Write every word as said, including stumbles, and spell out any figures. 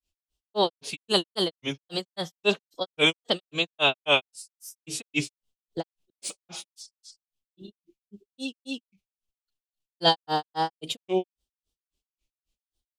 Oh, sí, la la mientras la y y y la de hecho